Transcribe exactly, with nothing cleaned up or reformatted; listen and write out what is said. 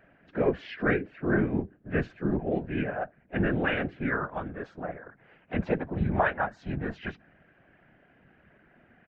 goes straight through this through-hole via and then lands here on this layer. And typically you might not see this just